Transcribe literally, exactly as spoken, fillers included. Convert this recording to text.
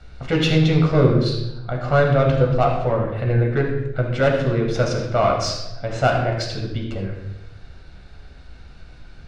After changing clothes, I climbed onto the platform, and in the grip of dreadfully obsessive thoughts, I sat next to the beacon.